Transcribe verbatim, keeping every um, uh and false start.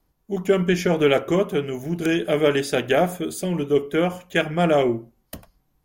Aucun pêcheur de la côte ne voudrait avaler sa gaffe sans le docteur Kermalaou.